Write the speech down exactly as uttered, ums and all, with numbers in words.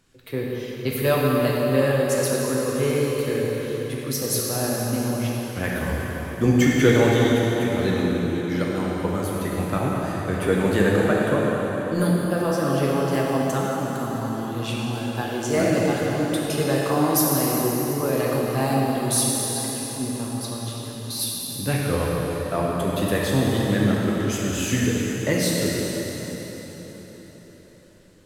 Que les fleurs ont de la couleur, que ça soit coloré, que du coup ça soit mélangé. D'accord. Donc tu, tu as grandi, tu, tu parlais de, du jardin en province de tes grands-parents, euh, tu as grandi à la campagne toi? Non, pas forcément, j'ai grandi à Pantin, donc en région parisienne, mais par contre toutes les vacances on allait beaucoup à la campagne, au sud, parce que du coup mes parents sont originaires du sud. D'accord. Alors ton petit accent dit même un peu plus le sud-est.